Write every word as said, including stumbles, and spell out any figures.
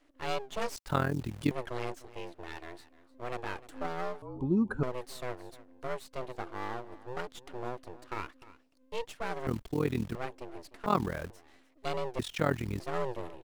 I had just time to give a glance at these matters when about twelve blue-coated servants burst into the hall with much tumult and talk, each rather employed in directing his comrades than in discharging his own duties.